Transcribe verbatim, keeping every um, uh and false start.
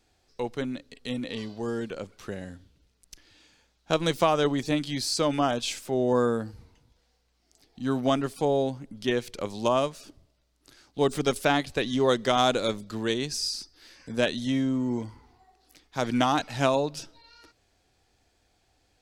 open in a word of prayer. Heavenly Father, we thank you so much for your wonderful gift of love. Lord, for the fact that you are a God of grace, that you have not held